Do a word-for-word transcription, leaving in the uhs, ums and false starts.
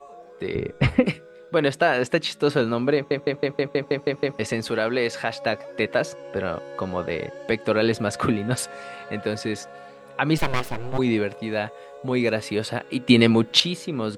Este, Bueno, está, está chistoso el nombre. Es censurable, es hashtag tetas, pero como de pectorales masculinos. Entonces, a mí se me hace muy divertida, muy graciosa y tiene muchísimos